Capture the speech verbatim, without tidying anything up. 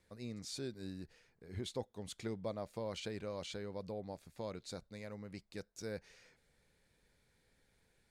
en insyn i hur Stockholmsklubbarna för sig, rör sig och vad de har för förutsättningar och med vilket